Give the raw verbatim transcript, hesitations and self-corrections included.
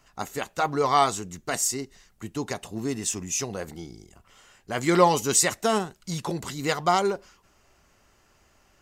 à faire table rase du passé plutôt qu'à trouver des solutions d'avenir. La violence de certains, y compris verbale,